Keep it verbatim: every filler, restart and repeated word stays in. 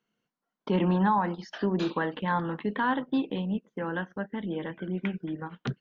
Terminò gli studi qualche anno più tardi e iniziò la sua carriera televisiva.